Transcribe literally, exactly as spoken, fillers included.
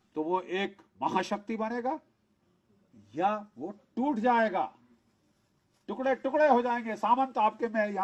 तो वो एक महाशक्ति बनेगा या वो टूट जाएगा, टुकड़े टुकड़े हो जाएंगे। सामंत आपके में